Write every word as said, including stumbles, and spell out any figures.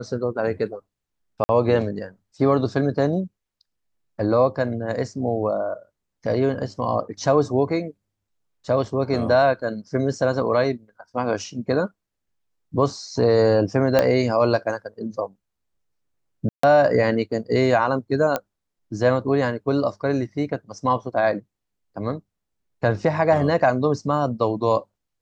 بس اللي قلت عليه كده. فهو جامد يعني. في برضه فيلم تاني اللي هو كان اسمه آه، تقريبا اسمه تشاوس ووكينج. تشاوس ووكينج اه. ده كان فيلم لسه نازل قريب من ألفين وواحد وعشرين كده. بص آه، الفيلم ده ايه، هقول لك انا كان ايه نظام. ده يعني كان ايه عالم كده، زي ما تقول يعني كل الافكار اللي فيه كانت مسموعه بصوت عالي. تمام. كان في حاجه اه. هناك عندهم اسمها الضوضاء.